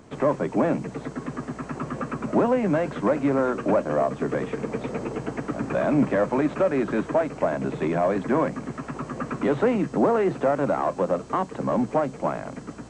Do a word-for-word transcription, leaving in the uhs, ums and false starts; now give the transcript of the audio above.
Catastrophic winds. Willie makes regular weather observations and then carefully studies his flight plan to see how he's doing. You see, Willie started out with an optimum flight plan.